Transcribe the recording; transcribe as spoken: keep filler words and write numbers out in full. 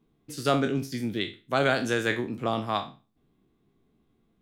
zusammen mit uns diesen Weg, weil wir halt einen sehr, sehr guten Plan haben.